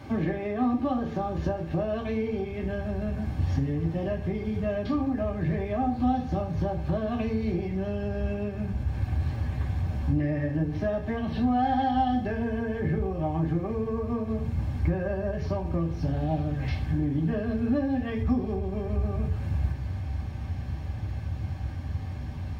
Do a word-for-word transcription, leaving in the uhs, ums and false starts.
J'ai en passant sa farine, c'était la fille de boulanger en passant sa farine. Elle s'aperçoit de jour en jour que son corsage lui devenait court.